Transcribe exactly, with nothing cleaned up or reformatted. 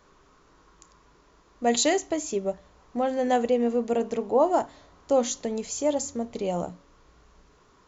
большое спасибо можно на время выбора другого то что не все рассмотрела